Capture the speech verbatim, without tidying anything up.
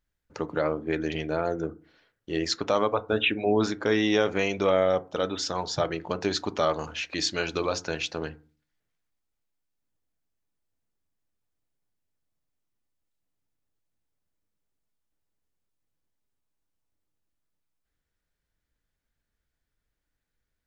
procurava ver legendado. E aí escutava bastante música e ia vendo a tradução, sabe? Enquanto eu escutava. Acho que isso me ajudou bastante também.